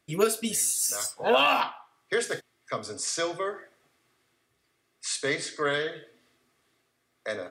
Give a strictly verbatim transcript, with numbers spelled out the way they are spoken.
You must be. S ah! Here's the comes in silver, space gray, and a